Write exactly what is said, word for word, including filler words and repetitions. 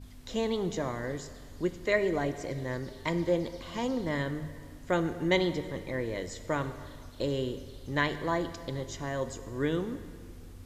canning jars with fairy lights in them and then hang them from many different areas, from a night light in a child's room